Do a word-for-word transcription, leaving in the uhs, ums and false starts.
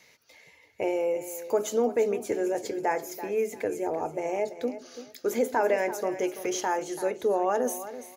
É, continuam permitidas as atividades físicas e ao aberto. Os restaurantes vão ter que fechar às dezoito horas